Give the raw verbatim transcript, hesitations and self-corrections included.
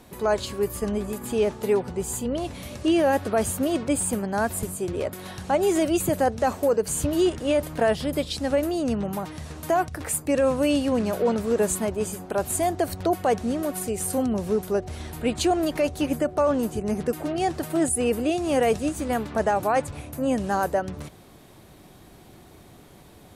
Оплачивается на детей от трёх до семи и от восьми до семнадцати лет. Они зависят от доходов семьи и от прожиточного минимума. Так как с первого июня он вырос на десять процентов, то поднимутся и суммы выплат. Причем никаких дополнительных документов и заявлений родителям подавать не надо.